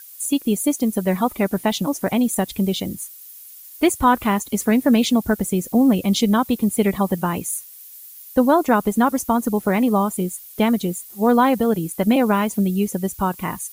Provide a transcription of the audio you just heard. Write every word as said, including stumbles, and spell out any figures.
Seek the assistance of their healthcare professionals for any such conditions. This podcast is for informational purposes only and should not be considered health advice. The Well Drop is not responsible for any losses, damages, or liabilities that may arise from the use of this podcast.